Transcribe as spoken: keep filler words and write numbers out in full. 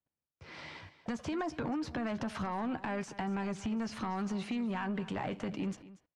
Das Thema ist bei uns bei Welt der Frauen als ein Magazin, das Frauen seit vielen Jahren begleitet, ins